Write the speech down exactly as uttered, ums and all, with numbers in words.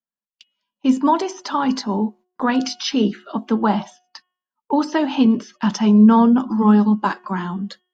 His modest title, Great Chief of the West, also hints at a non-royal background.